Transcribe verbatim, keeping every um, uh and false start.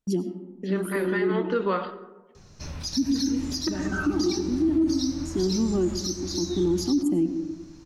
Bien. J'aimerais vraiment te voir. Bah, si un jour euh, on s'entraîne ensemble, c'est avec